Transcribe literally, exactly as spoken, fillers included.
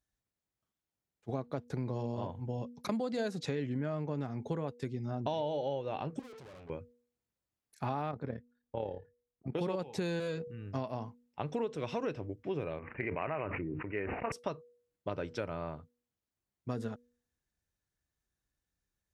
조각 같은 거 어. 뭐 캄보디아에서 제일 유명한 거는 앙코르와트긴 한데. 어어어 나 앙코르와트 말한 거야. 아 그래. 어. 앙코르와트. 음. 어어. 어. 앙코르와트가 하루에 다 못 보잖아. 되게 많아가지고 그게 스팟 스팟마다 있잖아. 맞아.